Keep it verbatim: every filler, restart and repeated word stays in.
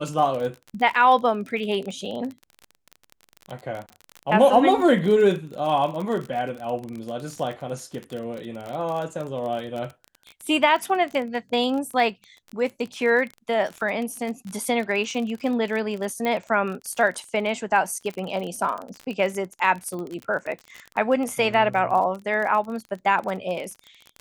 What's that with? The album Pretty Hate Machine. Okay. I'm not, I'm not very good with, oh, I'm, I'm very bad at albums. I just like kind of skip through it, you know. Oh, it sounds alright, you know. See, that's one of the, the things, like, with The Cure, the for instance, Disintegration, you can literally listen to it from start to finish without skipping any songs because it's absolutely perfect. I wouldn't say that about all of their albums, but that one is.